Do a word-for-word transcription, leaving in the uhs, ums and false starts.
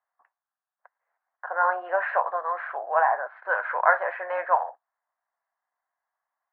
可能一个手都能数过来的次数，而且是那种